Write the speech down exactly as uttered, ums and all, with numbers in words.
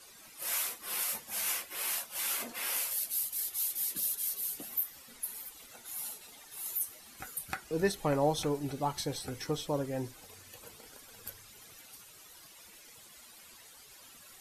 At this point also opens up access to the truss rod again.